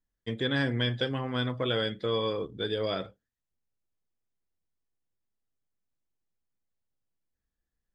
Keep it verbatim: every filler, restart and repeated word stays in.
¿Quién tienes en mente más o menos para el evento de llevar?